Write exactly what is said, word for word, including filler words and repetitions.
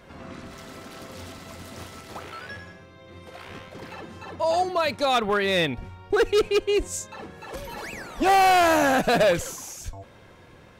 Oh my God, we're in. Please. Yes.